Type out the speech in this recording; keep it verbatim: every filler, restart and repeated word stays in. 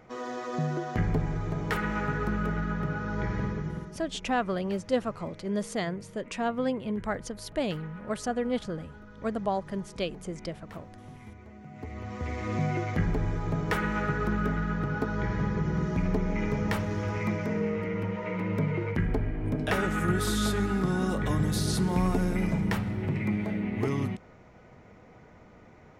Such traveling is difficult in the sense that traveling in parts of Spain or southern Italy or the Balkan states is difficult. Every single honest smile will